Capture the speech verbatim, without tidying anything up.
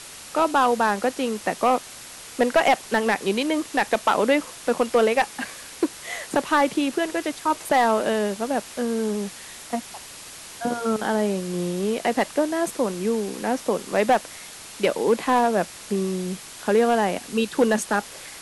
ก็เบาบางก็จริงแต่ก็มันก็แอบหนักๆอยู่นิดนึงหนักกระเป๋าด้วยเป็นคนตัวเล็กอะ สะพายทีเพื่อนก็จะชอบแซวเออก็แบบเออ iPad เอออะไรอย่างนี้ iPad ก็น่าสนอยู่น่าสนไว้แบบ เดี๋ยวถ้าแบบมีเขาเรียกว่าอะไรอ่ะมีทุนทรัพย์